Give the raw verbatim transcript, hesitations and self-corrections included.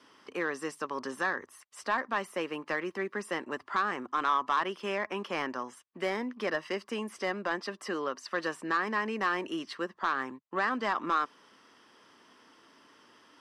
Irresistible desserts. Start by saving thirty-three percent with Prime on all body care and candles. Then get a fifteen-stem bunch of tulips for just nine ninety-nine each with Prime. Round out mom.